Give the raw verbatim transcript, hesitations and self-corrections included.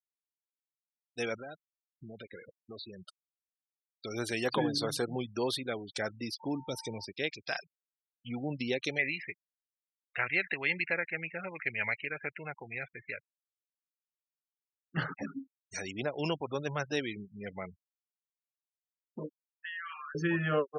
de verdad, no te creo, lo siento. Entonces ella comenzó sí. a ser muy dócil, a buscar disculpas, que no sé qué, qué tal. Y hubo un día que me dice, Gabriel, te voy a invitar aquí a mi casa porque mi mamá quiere hacerte una comida especial. Y adivina uno por dónde es más débil, mi hermano. Sí, yo,